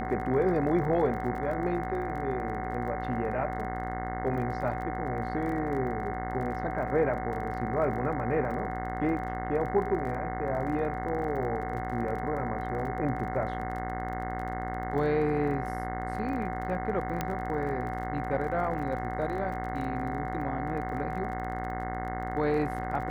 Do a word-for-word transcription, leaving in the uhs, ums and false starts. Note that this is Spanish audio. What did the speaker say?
que tú desde muy joven, tú realmente desde el bachillerato comenzaste con ese, con esa carrera, por decirlo de alguna manera, ¿no? ¿Qué, qué oportunidades te ha abierto estudiar programación en tu caso? Pues sí, ya que lo pienso, pues mi carrera universitaria y mis últimos años de colegio, pues